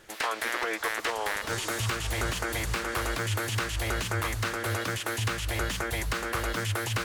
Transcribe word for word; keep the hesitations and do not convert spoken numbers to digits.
Unto the break of the dawn.